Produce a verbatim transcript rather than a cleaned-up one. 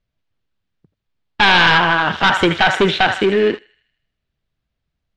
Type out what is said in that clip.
Ah, fácil, fácil, fácil.